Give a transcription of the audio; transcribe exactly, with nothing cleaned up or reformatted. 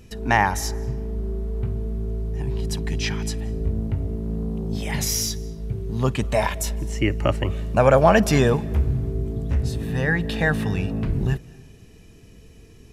Mass. And we can get some good shots of it. Yes. Look at that. You can see it puffing. Now what I want to do is very carefully lift